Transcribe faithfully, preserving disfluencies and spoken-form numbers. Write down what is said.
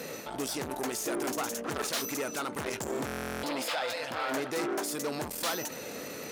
Dois dias eu comecei a trampar, eu achava que queria estar na praia. Mini saia, me dei, se deu uma falha.